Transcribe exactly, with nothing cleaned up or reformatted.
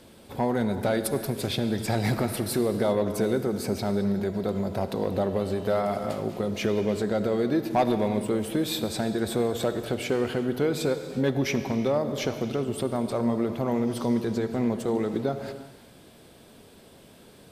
ხმაურიანად დაიწყო, თუმცა შემდეგ ძალიან კონსტრუქციულად გავაგრძელეთ, როდესაც რამდენიმე დეპუტატმა დატოვა დარბაზი და უკვე მსჯელობაზე გადავედით. მადლობა მოწვევისთვის, საინტერესო საკითხებს შევეხებით დღეს. მე გუში მქონდა შეხვედრა ზუსტად ამ წარმომადგენლებთან, რომლებიც კომიტეტზე იყვნენ მოწვეულები და